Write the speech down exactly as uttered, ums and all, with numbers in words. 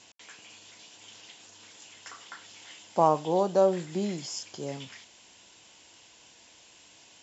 погода в бийске